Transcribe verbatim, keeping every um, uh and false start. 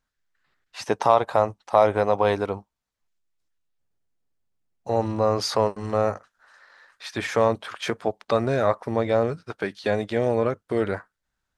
İşte Tarkan. Tarkan'a bayılırım. Ondan sonra işte şu an Türkçe pop'ta ne aklıma gelmedi de pek. Yani genel olarak böyle.